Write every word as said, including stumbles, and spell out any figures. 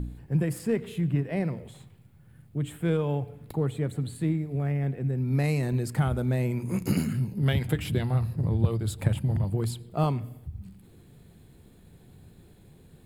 And day six, you get animals, which fill, of course, you have some sea, land, and then man is kind of the main main fixture there. I'm going to lower this, catch more of my voice. Um,